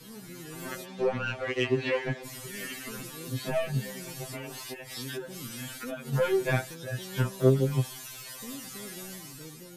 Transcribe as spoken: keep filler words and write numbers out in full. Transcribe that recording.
Access to all